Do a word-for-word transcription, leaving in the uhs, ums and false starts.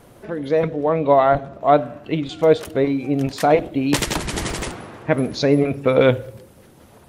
For example, one guy, I, he's supposed to be in safety, haven't seen him for